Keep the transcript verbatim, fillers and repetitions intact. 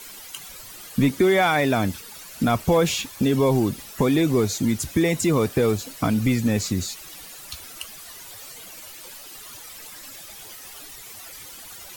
Victoria Island na posh neighborhood for Lagos with plenty hotels and businesses.